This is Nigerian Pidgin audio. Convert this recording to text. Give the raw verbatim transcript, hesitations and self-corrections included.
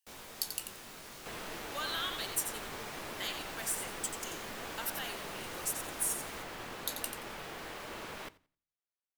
Bola Ahmed Tinubu na im be president today after e win Lagos State.